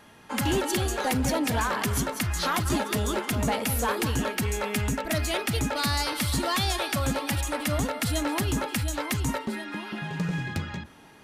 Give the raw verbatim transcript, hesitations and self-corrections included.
DJ Kanchan Raj Hajipur Vaishali presented by शिवाय recording studio Jamui.